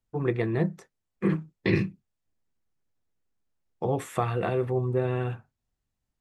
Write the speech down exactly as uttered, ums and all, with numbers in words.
لجنات. اوف على الالبوم ده.